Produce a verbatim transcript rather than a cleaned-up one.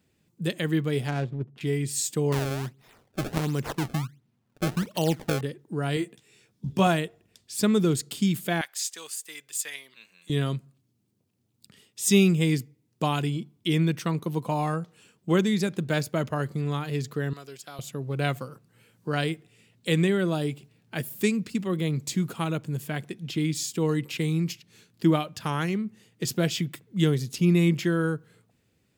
that everybody has with Jay's story, with how much he altered it, right? But some of those key facts still stayed the same, mm-hmm. you know? Seeing Hayes' body in the trunk of a car, whether he's at the Best Buy parking lot, his grandmother's house, or whatever, right? And they were like, I think people are getting too caught up in the fact that Jay's story changed throughout time, especially, you know, he's a teenager,